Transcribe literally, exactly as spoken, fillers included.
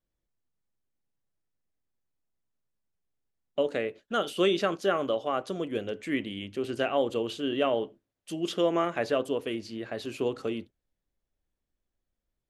OK，那所以像这样的话，这么远的距离，就是在澳洲是要租车吗？还是要坐飞机？还是说可以？